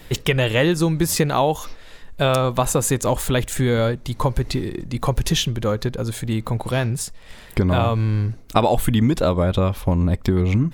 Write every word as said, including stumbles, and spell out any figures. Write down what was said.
Ich generell so ein bisschen auch, äh, was das jetzt auch vielleicht für die, Competi- die Competition bedeutet, also für die Konkurrenz. Genau. Ähm, aber auch für die Mitarbeiter von Activision.